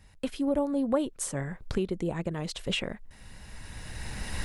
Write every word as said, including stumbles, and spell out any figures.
"If you would only wait, sir," pleaded the agonized Fisher.